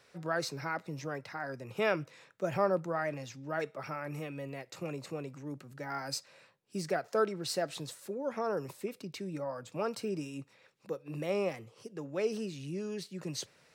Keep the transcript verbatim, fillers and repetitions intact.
Bryson Hopkins ranked higher than him, but Hunter Bryant is right behind him in that twenty twenty group of guys. He's got thirty receptions, four hundred fifty-two yards, one T D, but man, the way he's used, you can